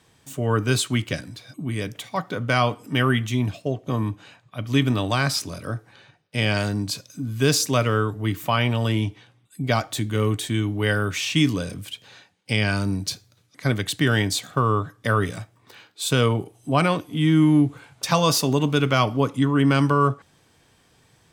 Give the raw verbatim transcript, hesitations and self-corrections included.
for this weekend. We had talked about Mary Jean Holcomb, I believe, in the last letter. And this letter, we finally got to go to where she lived and kind of experience her area. So why don't you tell us a little bit about what you remember?